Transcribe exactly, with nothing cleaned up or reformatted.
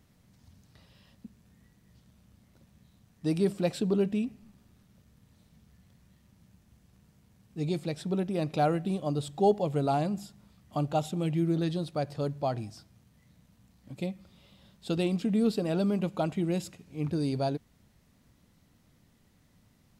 They give flexibility. They give flexibility and clarity on the scope of reliance on customer due diligence by third parties. Okay? So they introduce an element of country risk into the evaluation.